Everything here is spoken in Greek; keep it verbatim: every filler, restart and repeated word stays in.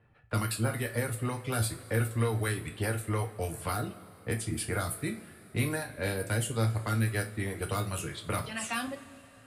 Τα μαξιλάρια Airflow Classic, Airflow Wavy και Airflow Oval, έτσι η σειρά αυτή, είναι, ε, τα έσοδα θα πάνε για, τη, για το άλμα ζωής. Μπράβο. Για να κάνουμε